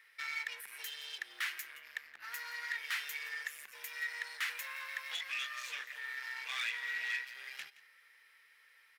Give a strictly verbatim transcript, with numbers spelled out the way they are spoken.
Ultimate Circle, Volume one.